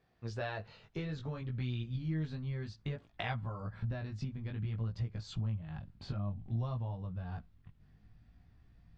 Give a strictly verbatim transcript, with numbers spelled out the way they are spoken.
is that it is going to be years and years, if ever, that it's even going to be able to take a swing at. So love all of that.